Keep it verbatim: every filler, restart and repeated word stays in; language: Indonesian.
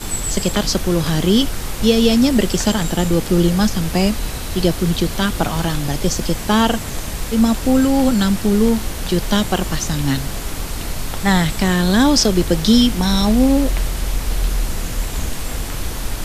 sekitar sepuluh hari, biayanya berkisar antara dua puluh lima sampai tiga puluh juta per orang, berarti sekitar lima puluh sampai enam puluh juta per pasangan. Nah, kalau Sobi Pegi mau